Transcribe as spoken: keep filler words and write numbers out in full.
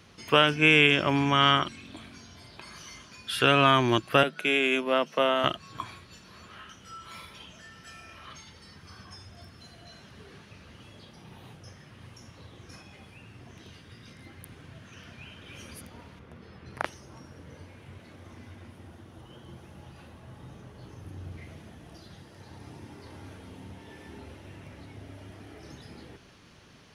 pagi emak, selamat pagi bapak.